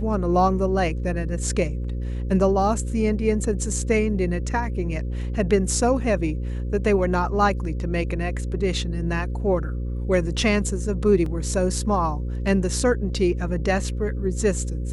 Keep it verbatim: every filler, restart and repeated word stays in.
one along the lake that had escaped, and the loss the Indians had sustained in attacking it had been so heavy that they were not likely to make an expedition in that quarter, where the chances of booty were so small and the certainty of a desperate resistance